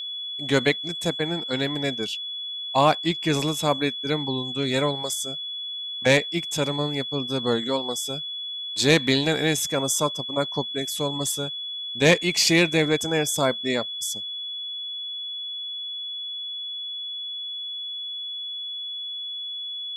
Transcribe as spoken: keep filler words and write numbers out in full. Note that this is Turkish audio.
Göbekli Tepe'nin önemi nedir? A. İlk yazılı tabletlerin bulunduğu yer olması. B. İlk tarımın yapıldığı bölge olması. C. Bilinen en eski anıtsal tapınak kompleksi olması. D. İlk şehir devletine ev sahipliği yapması.